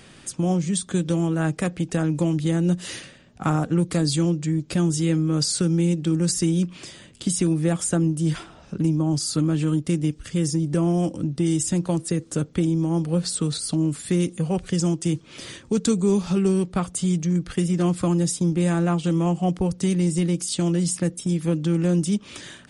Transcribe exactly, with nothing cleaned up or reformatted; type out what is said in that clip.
Jusque dans la capitale gambienne à l'occasion du quinzième sommet de l'O C I qui s'est ouvert samedi. L'immense majorité des présidents des cinquante-sept pays membres se sont fait représenter. Au Togo, le parti du président Faure Gnassingbé a largement remporté les élections législatives de lundi